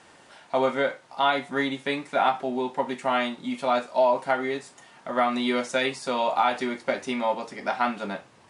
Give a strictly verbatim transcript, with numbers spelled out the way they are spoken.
However, I really think that Apple will probably try and utilise all carriers around the U S A, so I do expect T-Mobile to get their hands on it.